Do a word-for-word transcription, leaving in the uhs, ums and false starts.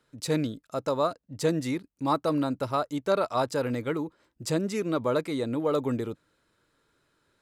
ಝನಿ ಅಥವಾ ಝಂಜೀರ್ ಮಾತಮ್ನಂತಹ ಇತರ ಆಚರಣೆಗಳು ಝಂಜೀರ್ನ ಬಳಕೆಯನ್ನು ಒಳಗೊಂಡಿರುತ್ತವೆ.